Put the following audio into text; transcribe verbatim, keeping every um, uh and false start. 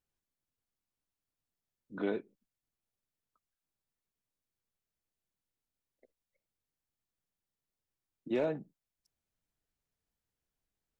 Gra- ya